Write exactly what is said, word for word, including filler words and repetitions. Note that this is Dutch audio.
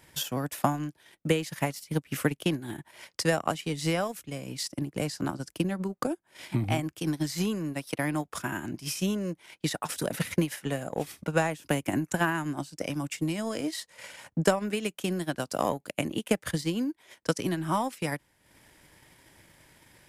soort van bezigheidstherapie voor de kinderen. Terwijl als je zelf leest, en ik lees dan altijd kinderboeken, mm-hmm. en kinderen zien dat je daarin opgaan, die zien je ze af en toe even gniffelen of bij wijze van spreken een traan als het emotioneel is, dan willen kinderen dat ook. En ik heb gezien dat in een half jaar